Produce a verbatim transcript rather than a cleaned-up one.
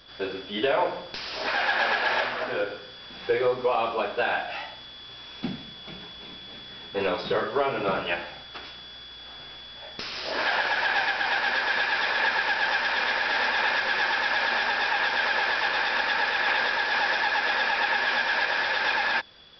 There's a feed out. A big old glob like that. And they'll start running on you.